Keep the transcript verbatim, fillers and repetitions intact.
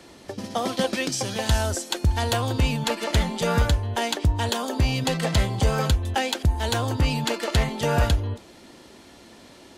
All the drinks in the house, allow me make her enjoy. I allow me make her enjoy. I allow me make her enjoy.